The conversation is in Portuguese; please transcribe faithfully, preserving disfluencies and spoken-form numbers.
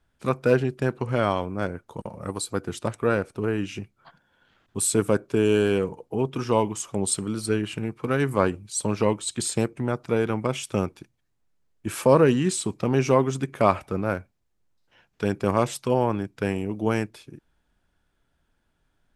estratégia em tempo real, né? Co- Aí você vai ter StarCraft, o Age, você vai ter outros jogos como Civilization e por aí vai. São jogos que sempre me atraíram bastante. E fora isso, também jogos de carta, né? Tem, tem o Hearthstone, tem o Gwent.